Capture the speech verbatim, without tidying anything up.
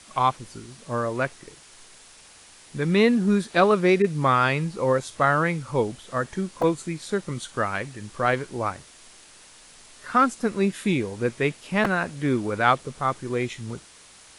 offices are elected. The men whose elevated minds or aspiring hopes are too closely circumscribed in private life constantly feel that they cannot do without the population with